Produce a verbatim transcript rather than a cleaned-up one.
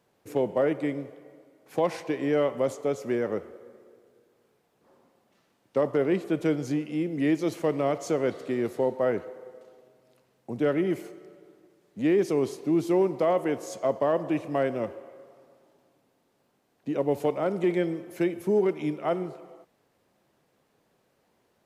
vorbeiging, forschte er, was das wäre. Da berichteten sie ihm, Jesus von Nazareth gehe vorbei. Und er rief, Jesus, du Sohn Davids, erbarm dich meiner. Die aber von angingen, fuhren ihn an